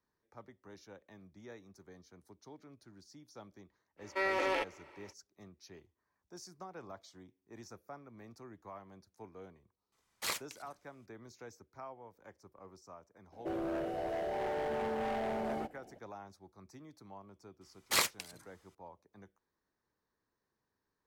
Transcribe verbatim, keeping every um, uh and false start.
public pressure and D A intervention for children to receive something as basic as a desk and chair. This is not a luxury, it is a fundamental requirement for learning. This outcome demonstrates the power of active oversight and holding. The Democratic Alliance will continue to monitor the situation at Dreyfus Park and